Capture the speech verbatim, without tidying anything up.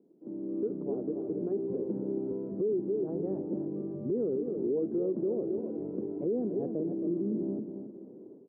shirt closet with a nice space, food, dinette, mirrors, wardrobe doors, A M F M C D,